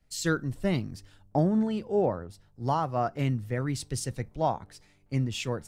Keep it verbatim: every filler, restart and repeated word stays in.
certain things. Only ores, lava, and very specific blocks. In the short